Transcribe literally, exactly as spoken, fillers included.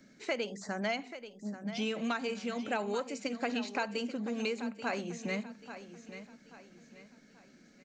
diferença, né? Diferença, né? De uma região para outra, sendo que a gente está dentro do mesmo país, né?